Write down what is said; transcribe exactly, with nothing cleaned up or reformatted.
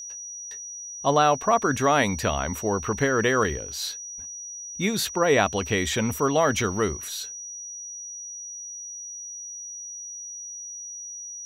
Allow proper drying time for prepared areas. Use spray application for larger roofs.